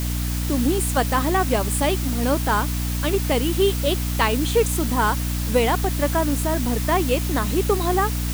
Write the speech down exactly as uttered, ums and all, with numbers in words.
तुम्ही स्वतःला व्यावसायिक म्हणवता आणि तरीही एक टाइमशीट सुद्धा वेळापत्रकानुसार भरता येत नाही तुम्हाला?